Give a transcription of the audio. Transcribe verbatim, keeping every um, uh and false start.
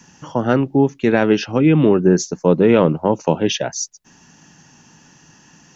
خواهند گفت که روشهای مورد استفادهی آنها فاحش است.